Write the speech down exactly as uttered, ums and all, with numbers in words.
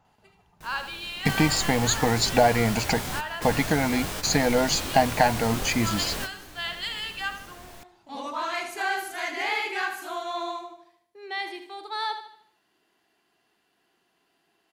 It is famous for its dairy industry, particularly Sailors and Cantal cheeses.